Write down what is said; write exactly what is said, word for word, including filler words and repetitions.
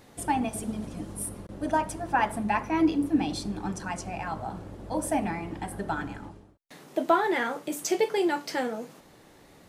Explain their significance. We'd like to provide some background information on Tyto alba, also known as the barn owl. The barn owl is typically nocturnal.